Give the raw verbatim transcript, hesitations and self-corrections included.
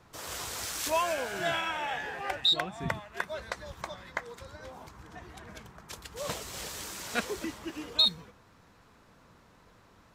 Classy.